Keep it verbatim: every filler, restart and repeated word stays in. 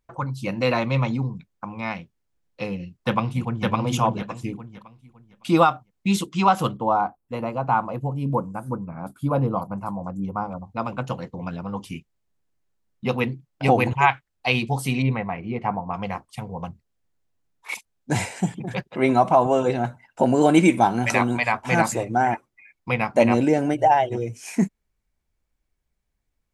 คนเขียนใดๆไม่มายุ่งทำง่ายเออแต่บางทีคนเขีแต่บางทีคนบางไม่ชอบเขียนบางทีเลยแต่คือคนเขียนบางทีคนเขียนบางพี่ว่าพี่สุพี่ว่าส่วนตัวใดๆก็ตามไอ้พวกที่บ่นนักบ่นหนาพี่ว่าเดลอดมันทำออกมาดีมากแล้วเนอะแล้วมันก็จบในตัวมันแล้วมันโอเคยกเว้นยกผม เว้นภาคไอ้พวกซีรีส์ใหม่ๆที่จะทำออกมาไม่นับช่างหัวมัน Ring of Power ใช่ไหมผมคือคนที่ผิดหวังนะไม่คนนับนึงไม่นับไม่ภาพนับสวยมาก ไม่นับแต่ไม่นับเนื้อเรื่องไม่ได้เลย